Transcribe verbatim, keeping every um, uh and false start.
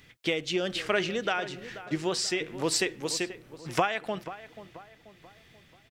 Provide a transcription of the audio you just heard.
que é de antifragilidade. De você, você, você vai acontecer.